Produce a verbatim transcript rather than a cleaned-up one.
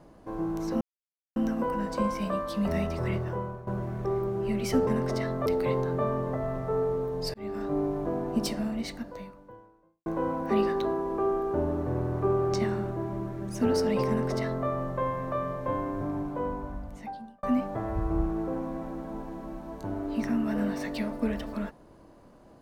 そんな僕の人生に君がいてくれた。寄り添ってなくちゃってくれた。それが一番嬉しかったよ。ありがとう。じゃあそろそろ行かなくちゃ。先に行くね。彼岸花の咲き誇るところ